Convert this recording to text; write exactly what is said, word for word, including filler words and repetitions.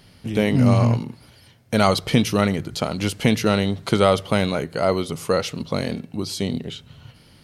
thing. Mm-hmm. Um, and I was pinch running at the time, just pinch running because I was playing like I was a freshman playing with seniors.